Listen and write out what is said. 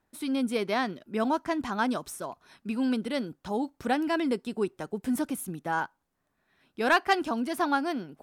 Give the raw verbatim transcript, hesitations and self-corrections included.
수 있는지에 대한 명확한 방안이 없어 미국민들은 더욱 불안감을 느끼고 있다고 분석했습니다. 열악한 경제 상황은